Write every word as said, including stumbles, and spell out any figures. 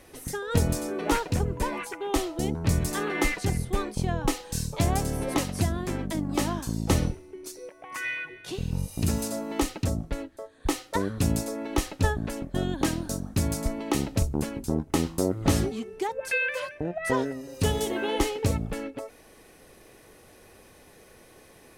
Talk dirty, baby.